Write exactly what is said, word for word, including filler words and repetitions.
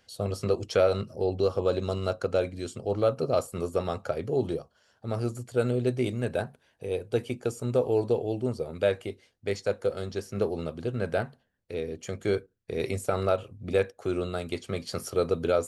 Sonrasında uçağın olduğu havalimanına kadar gidiyorsun. Oralarda da aslında zaman kaybı oluyor. Ama hızlı tren öyle değil. Neden? E, dakikasında orada olduğun zaman belki beş dakika öncesinde olunabilir. Neden? E, çünkü e, insanlar bilet kuyruğundan geçmek için sırada biraz